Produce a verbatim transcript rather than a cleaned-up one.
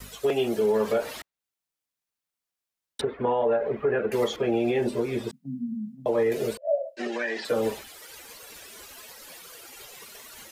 swinging door, but so small that we couldn't have the door swinging in, so we used the way it was in the way. So